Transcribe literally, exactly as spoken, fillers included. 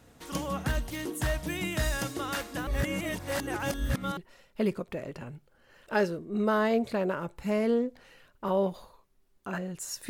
Helikoptereltern. Also mein kleiner Appell, auch als